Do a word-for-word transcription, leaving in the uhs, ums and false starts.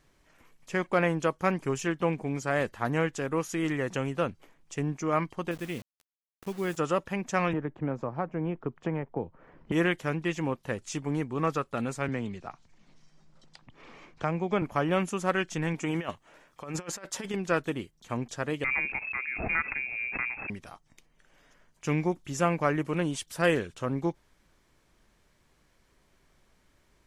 체육관에 인접한 교실동 공사에 단열재로 쓰일 예정이던 진주암 포대들이 폭우에 젖어 팽창을 일으키면서 하중이 급증했고 이를 견디지 못해 지붕이 무너졌다는 설명입니다. 당국은 관련 수사를 진행 중이며 건설사 책임자들이 경찰에 연락합니다. 중국 비상관리부는 이십사일 전국